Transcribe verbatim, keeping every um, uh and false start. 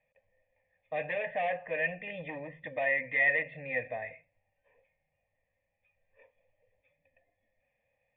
Others are currently used by a garage nearby.